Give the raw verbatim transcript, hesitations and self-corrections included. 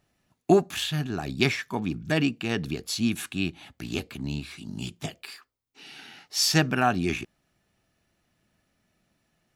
Upředla Ježkovi veliké dvě cívky pěkných nitek. Sebral Ježek